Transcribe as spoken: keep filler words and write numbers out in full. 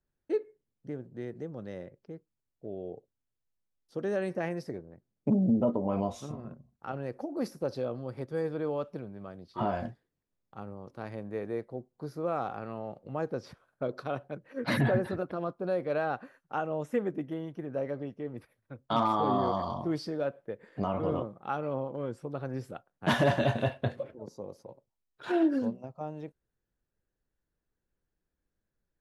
え、で、で、でもね、結構、それなりに大変でしたけどね。うん、だと思います。うん。あのね、漕ぐ人たちはもうヘトヘトで終わってるんで、毎日。はい。あの、大変で。で、コックスは、あの、お前たちはから疲れそんな溜まってないから、あの、せめて現役で大学行けみたいな、そういう風あ習があって、あ、なるほど。うん、あの、うん、そんな感じでした。はい。そうそうそう。そんな感じ